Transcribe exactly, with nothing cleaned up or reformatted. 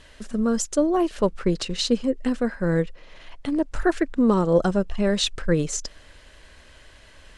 of the most delightful preacher she had ever heard, and the perfect model of a parish priest.